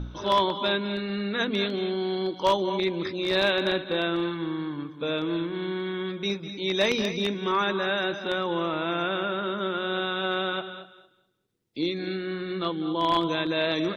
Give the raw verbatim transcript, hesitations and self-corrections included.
خافن من قوم خيانة فانبذ إليهم على سواء إن الله لا